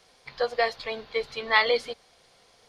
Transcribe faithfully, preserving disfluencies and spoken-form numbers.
Tractos gastrointestinales y